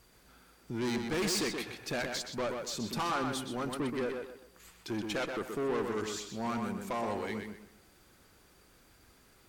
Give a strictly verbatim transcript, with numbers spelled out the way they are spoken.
the basic text, but sometimes once we get to chapter four, verse one and following,